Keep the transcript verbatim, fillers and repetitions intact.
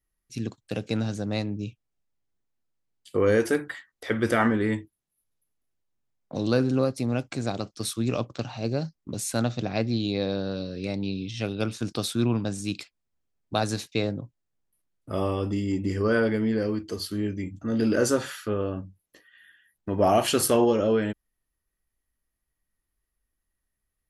دي اللي كنت راكنها زمان دي. هواياتك تحب تعمل ايه؟ والله دلوقتي مركز على التصوير أكتر حاجة، بس أنا في العادي آه، يعني شغال في التصوير والمزيكا، بعزف بيانو. اه، دي دي هواية جميلة قوي التصوير دي. انا للاسف آه، ما بعرفش اصور قوي يعني.